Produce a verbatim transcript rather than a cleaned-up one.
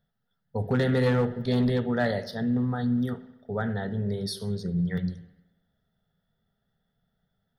Okulemerera okugenda e Bulaaya kyannuma nnyo kuba nali neesunze ennyonyi.